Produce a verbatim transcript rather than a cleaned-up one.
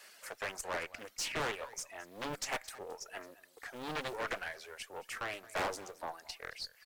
for things like materials and new tech tools and community organizers who will train thousands of volunteers.